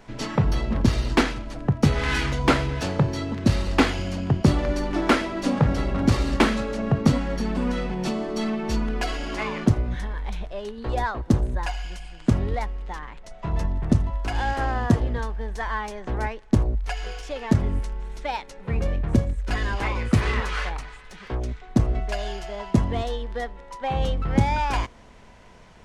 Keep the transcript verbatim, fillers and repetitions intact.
Hey yo, what's up? This is Left Eye. Uh, you know, cause the eye is right. Check out this fat remix. It's kinda like Slim Fast. Baby, baby, baby.